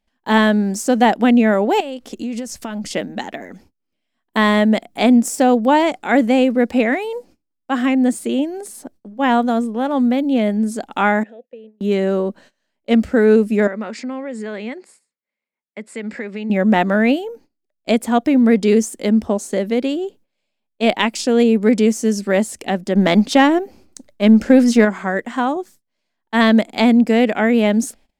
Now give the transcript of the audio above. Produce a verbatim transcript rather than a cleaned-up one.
um, so that when you're awake, you just function better. Um, and so what are they repairing behind the scenes? Well, those little minions are helping you improve your emotional resilience. It's improving your memory. It's helping reduce impulsivity. It actually reduces risk of dementia, improves your heart health, um, and good R E Ms